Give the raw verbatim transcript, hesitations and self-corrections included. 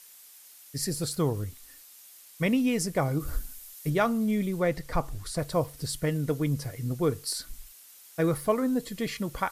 This is the story. Many years ago, a young newlywed couple set off to spend the winter in the woods. They were following the traditional pattern